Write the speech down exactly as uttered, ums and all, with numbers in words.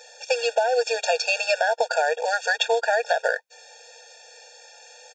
Thing you buy with your Titanium Apple Card or Virtual Card Member.